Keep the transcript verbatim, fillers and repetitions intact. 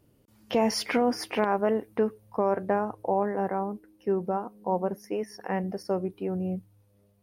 Castro's travel took Korda all around Cuba, overseas, and the Soviet Union.